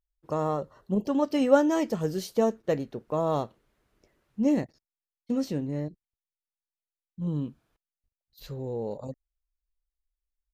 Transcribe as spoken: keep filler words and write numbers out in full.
か、もともと言わないと外してあったりとか、ね、しますよね。うん。そう。